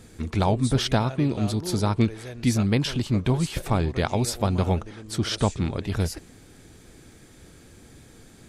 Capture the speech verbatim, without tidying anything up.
Glauben bestärken, um sozusagen diesen menschlichen Durchfall der Auswanderung zu stoppen und ihre